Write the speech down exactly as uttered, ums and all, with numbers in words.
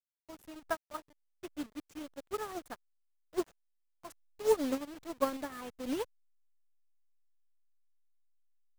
कस्तो नमिठो गन्ध आएको नि।